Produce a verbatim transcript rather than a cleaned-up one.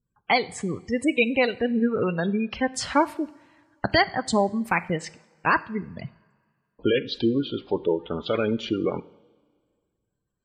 altid. Det er til gengæld den vidunderlige kartoffel. Og den er Torben faktisk ret vild med. Blandt stivelsesprodukterne, så er der ingen tvivl om,